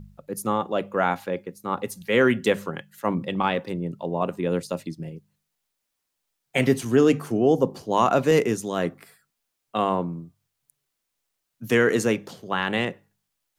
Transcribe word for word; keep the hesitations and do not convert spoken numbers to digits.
It's not like graphic. It's not, it's very different from, in my opinion, a lot of the other stuff he's made. And it's really cool. The plot of it is like, um, there is a planet